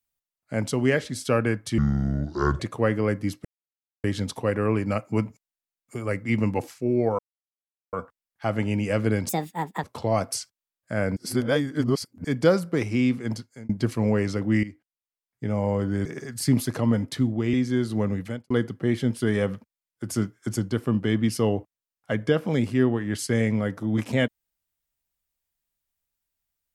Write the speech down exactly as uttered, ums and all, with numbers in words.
And so we actually started to anticoagulate these patients quite early, not with like even before having any evidence of, of, of clots. And so that, it, it does behave in, in different ways. Like we, you know, it, it seems to come in two ways. Is when we ventilate the patient, so you have it's a it's a different baby. So I definitely hear what you're saying. Like we can't